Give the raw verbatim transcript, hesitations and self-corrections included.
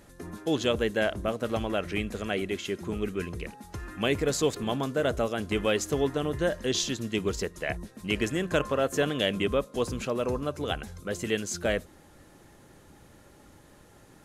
Бұл жағдайда бағдарламалар жиынтығына ерекше көңіл бөлінген. Microsoft мамандар аталған девайсты қолдануды іс жүзінде көрсетті. Негізінен корпорацияның әмбебап қосымшалары орнатылған. Мәселен, Skype